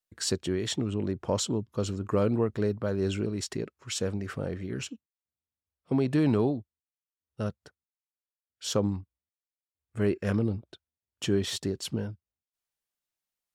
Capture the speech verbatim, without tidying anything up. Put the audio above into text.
situation was only possible because of the groundwork laid by the Israeli state for seventy-five years. And we do know that some very eminent Jewish statesmen